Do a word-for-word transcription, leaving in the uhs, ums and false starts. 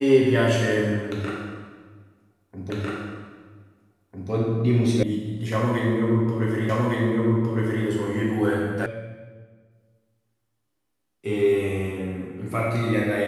e piace un po', un po' di musica. Diciamo che il mio gruppo preferito, diciamo che il mio gruppo preferito sono gli U due, e infatti gli andai